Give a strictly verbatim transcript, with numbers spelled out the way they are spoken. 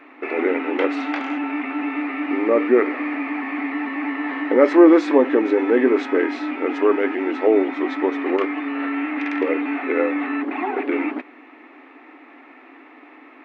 Again, that's not good. And that's where this one comes in, negative space. That's where making these holes was supposed to work. But, yeah, it didn't.